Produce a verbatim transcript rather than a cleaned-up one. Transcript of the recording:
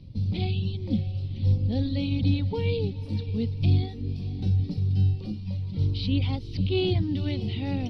Pain, the lady waits within. She has schemed with her